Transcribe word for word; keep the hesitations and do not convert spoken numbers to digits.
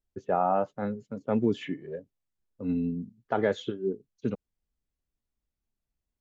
侠三三三部曲，嗯，大概是这种。